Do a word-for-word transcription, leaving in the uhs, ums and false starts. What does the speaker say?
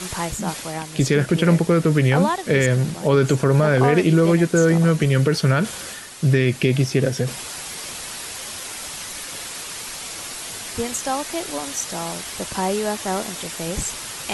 quisiera escuchar un poco de tu opinión eh, o de tu forma de ver, y luego yo te doy mi opinión personal de qué quisiera hacer. The install kit will install the PyUFL interface